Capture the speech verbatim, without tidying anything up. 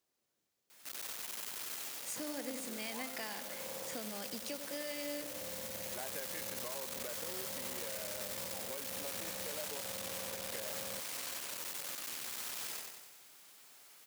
そうですね、なんかその異曲 Laat even even bouwen voor bateau, puis euh, on va le planter jusqu'à là-bas.